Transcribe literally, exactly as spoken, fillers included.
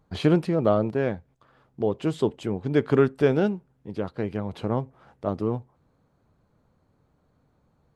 싫은 티가 나는데 뭐 어쩔 수 없지 뭐. 근데 그럴 때는 이제 아까 얘기한 것처럼 나도